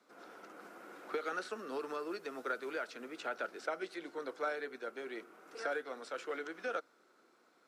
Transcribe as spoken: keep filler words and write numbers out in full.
ქვეყანას რომ ნორმალური დემოკრატიული არჩევნები ჩატარდეს. საბეჭილი ქონდა ფლაიერები და ბევრი სარეკლამო საშუალებები და